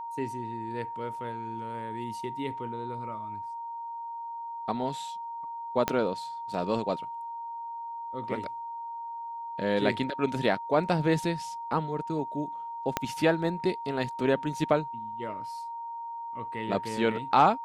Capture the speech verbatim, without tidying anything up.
Sí, sí, sí. Después fue lo de diecisiete y después lo de los dragones. Vamos cuatro de dos. O sea, dos de cuatro. Ok, Correcto. Eh, la sí. quinta pregunta sería, ¿cuántas veces ha muerto Goku oficialmente en la historia principal? Dios. Ok, La ok, opción ok. A,